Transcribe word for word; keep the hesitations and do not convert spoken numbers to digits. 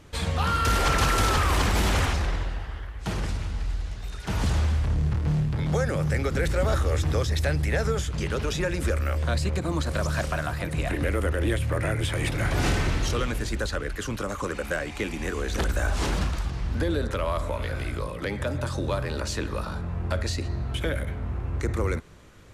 Bueno, tengo tres trabajos. Dos están tirados y el otro es ir al infierno. Así que vamos a trabajar para la agencia. Primero debería explorar esa isla. Solo necesita saber que es un trabajo de verdad y que el dinero es de verdad. Dele el trabajo a mi amigo. Le encanta jugar en la selva. ¿A que sí? Sí. ¿Qué problema?